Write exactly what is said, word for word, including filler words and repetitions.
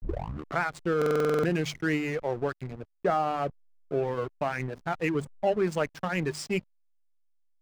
pastor, ministry, or working in a job, or buying a house. It was always like trying to seek